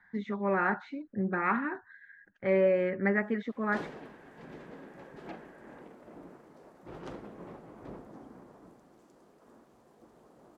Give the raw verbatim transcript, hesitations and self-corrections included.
de chocolate em barra, é, mas aquele chocolate.